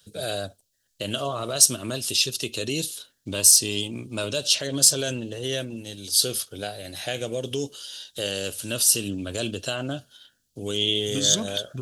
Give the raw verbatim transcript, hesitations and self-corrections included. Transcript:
بقى لان اه هبقى اسمع عملت شيفت كارير، بس ما بداتش حاجه مثلا اللي هي من الصفر، لا يعني حاجه برضو آه، في نفس المجال بتاعنا و بالظبط.